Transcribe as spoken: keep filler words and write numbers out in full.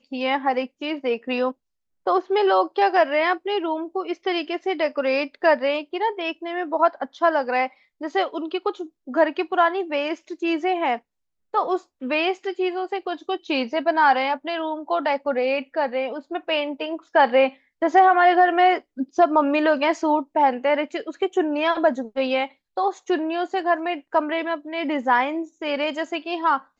रखी है, हर एक चीज देख रही हूँ। तो उसमें लोग क्या कर रहे हैं, अपने रूम को इस तरीके से डेकोरेट कर रहे हैं कि ना देखने में बहुत अच्छा लग रहा है। जैसे उनकी कुछ घर की पुरानी वेस्ट चीजें हैं, तो उस वेस्ट चीजों से कुछ कुछ चीजें बना रहे हैं, अपने रूम को डेकोरेट कर रहे हैं, उसमें पेंटिंग्स कर रहे हैं। जैसे हमारे घर में सब मम्मी लोग हैं, सूट पहनते हैं, रिच- उसकी चुन्नियां बच गई हैं, तो उस चुन्नियों से घर में कमरे में अपने डिजाइन दे रहे हैं। जैसे कि हाँ,